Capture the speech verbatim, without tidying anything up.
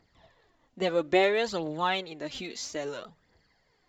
There were barrels of wine in the huge cellar.